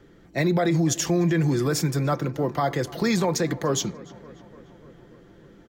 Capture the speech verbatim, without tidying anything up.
Anybody who is tuned in, who is listening to Nothing Important podcast, please don't take it personal.